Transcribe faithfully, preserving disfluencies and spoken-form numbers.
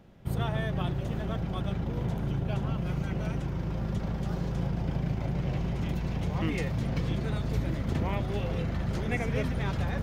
दूसरा है वाल्मीकि नगर मदनपुर चिकटाहा कर्नाटक वहाँ भी है, वहाँ वो में आता है।